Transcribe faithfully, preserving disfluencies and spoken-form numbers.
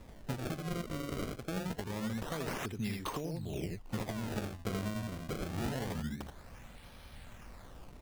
On the coast of New Cornwall.